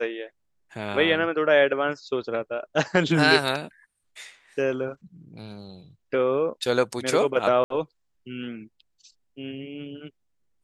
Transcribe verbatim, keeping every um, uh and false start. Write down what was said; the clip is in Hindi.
सही है। वही है ना, हाँ मैं थोड़ा एडवांस सोच रहा था। हाँ ले- हाँ। चलो। हम्म, तो चलो मेरे पूछो को आप। बताओ। हम्म हम्म,